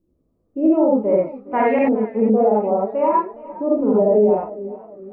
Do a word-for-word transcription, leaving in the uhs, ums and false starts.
Hiru urtez tailerrez gindola goazean, turno berria.